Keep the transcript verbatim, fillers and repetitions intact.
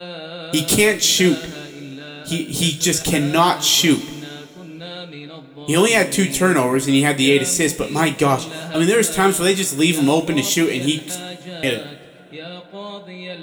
He can't shoot. He he just cannot shoot. He only had two turnovers and he had the eight assists, but my gosh. I mean, there was times where they just leave him open to shoot and he hit it.